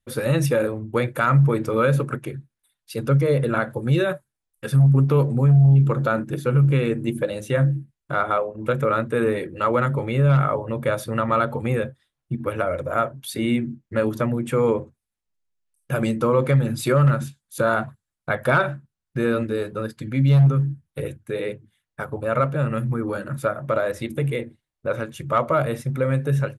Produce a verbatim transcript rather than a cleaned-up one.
procedencia, de un buen campo y todo eso, porque siento que la comida, ese es un punto muy, muy importante. Eso es lo que diferencia a un restaurante de una buena comida a uno que hace una mala comida. Y pues la verdad, sí, me gusta mucho también todo lo que mencionas. O sea, acá, de donde, donde estoy viviendo, este, la comida rápida no es muy buena. O sea, para decirte que la salchipapa es simplemente